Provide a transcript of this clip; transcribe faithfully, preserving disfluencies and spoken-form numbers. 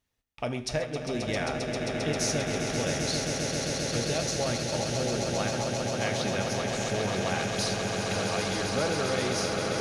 I mean, technically, yeah, it's second place, but that's like a whole lap. Actually, that's like four laps. Uh, you're running a race.